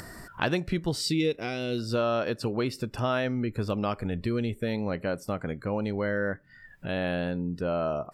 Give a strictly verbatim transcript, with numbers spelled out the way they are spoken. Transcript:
I think people see it as uh, it's a waste of time because I'm not going to do anything. Like, it's not going to go anywhere. And uh,